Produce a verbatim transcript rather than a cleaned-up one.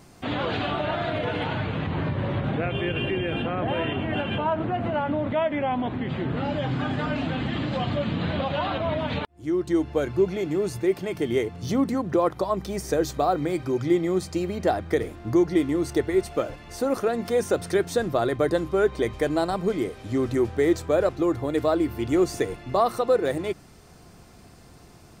دا بیرتی دی خواب ای پاسو دا چې نور ګاډي را مخکې شي YouTube पर googly news देखने के लिए यूट्यूब डॉट कॉम की सर्च बार में गूगली न्यूज टीवी टाइप करें। गूगली न्यूज के पेज पर सुर्ख रंग के सब्सक्रिप्शन वाले बटन पर क्लिक करना ना भूलिए। यूट्यूब पेज पर अपलोड होने वाली वीडियोस से बाखबर रहने